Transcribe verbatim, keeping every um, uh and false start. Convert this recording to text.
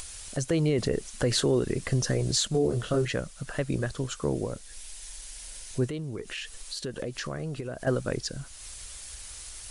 As they neared it, they saw that it contained a small enclosure of heavy metal scrollwork, within which stood a triangular elevator.